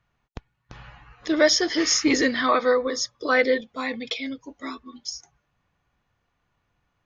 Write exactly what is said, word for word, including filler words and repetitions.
The rest of his season, however, was blighted by mechanical problems.